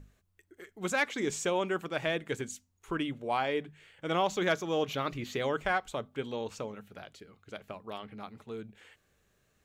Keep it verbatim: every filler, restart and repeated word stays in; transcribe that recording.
it was actually a cylinder for the head because it's pretty wide. And then also he has a little jaunty sailor cap, so I did a little cylinder for that too because that felt wrong to not include.